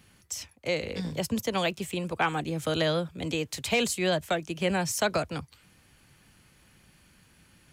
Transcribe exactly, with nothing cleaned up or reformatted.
Øh, mm. Jeg synes, det er nogle rigtig fine programmer, de har fået lavet, men det er totalt syret, at folk de kender os så godt nu.